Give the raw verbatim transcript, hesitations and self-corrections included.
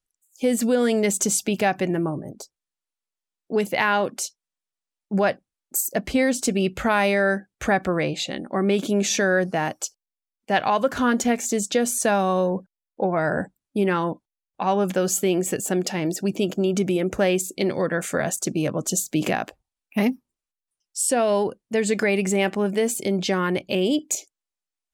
his willingness to speak up in the moment without what appears to be prior preparation, or making sure that that all the context is just so, or, you know, all of those things that sometimes we think need to be in place in order for us to be able to speak up. Okay. So there's a great example of this in John eight.